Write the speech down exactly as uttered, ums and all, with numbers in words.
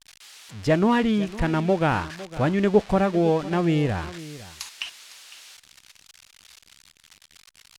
Januari kana Mugaa kwanyu nĩ gũkoragwo na wĩra.